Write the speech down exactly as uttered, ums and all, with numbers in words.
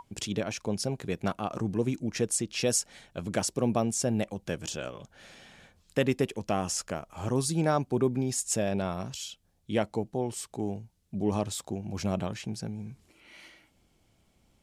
přijde až koncem května a rublový účet si ČEZ v Gazprombance neotevřel. Tedy teď otázka. Hrozí nám podobný scénář jako Polsku, Bulharsku, možná dalším zemím?